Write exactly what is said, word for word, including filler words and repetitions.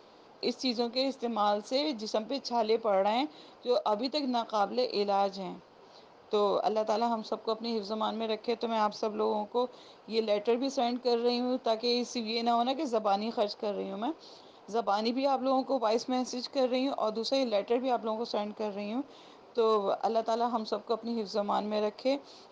इस चीज़ों के इस्तेमाल से जिस्म पे छाले पड़ रहे हैं जो अभी तक नाकाबिले इलाज हैं। तो अल्लाह ताला हम सबको अपनी हिफ्ज़-ए-मान में रखे। तो मैं आप सब लोगों को ये लेटर भी सेंड कर रही हूँ ताकि इस ये ना हो ना कि ज़बानी खर्च कर रही हूँ, मैं ज़बानी भी आप लोगों को वॉइस मैसेज कर रही हूँ और दूसरा ये लेटर भी आप लोगों को सेंड कर रही हूँ। तो अल्लाह ताला हम सबको अपनी हिफ्ज़-ए-मान में रखे